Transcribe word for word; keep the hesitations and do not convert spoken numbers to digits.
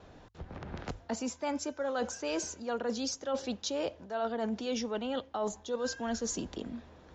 Assistència per a l'accés i el registre al fitxer de la garantia juvenil als joves que ho necessitin.